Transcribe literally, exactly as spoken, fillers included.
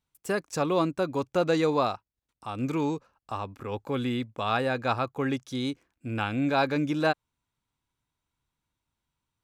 ತಿನ್ನಥ್ಯಾಗ್ ಛಲೋ ಅಂತ ಗೊತ್ತದ ಯವ್ವಾ ಅಂದ್ರೂ ಆ ಬ್ರೊಕೊಲಿ ಬಾಯಾಗ ಹಾಕ್ಕೊಳ್ಳಿಕ್ಕಿ ನಂಗ್ ಆಗಂಗಿಲ್ಲ.